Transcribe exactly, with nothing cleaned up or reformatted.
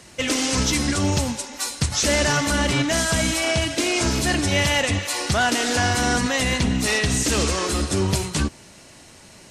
Le luci blu, c'era marinai ed infermiere, ma nella mente solo tu.